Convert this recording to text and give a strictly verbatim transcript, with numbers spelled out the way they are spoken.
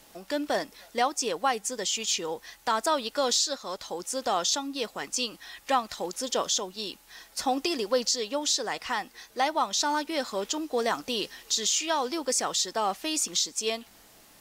从根本了解外资的需求，打造一个适合投资的商业环境，让投资者受益。从地理位置优势来看，来往沙拉越和中国两地只需要六个小时的飞行时间。